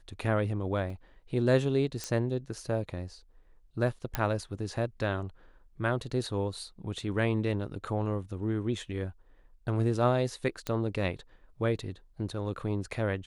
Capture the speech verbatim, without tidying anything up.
to carry him away, he leisurely descended the staircase, left the palace with his head down, mounted his horse, which he reined in at the corner of the Rue Richelieu, and with his eyes fixed on the gate, waited until the Queen's carriage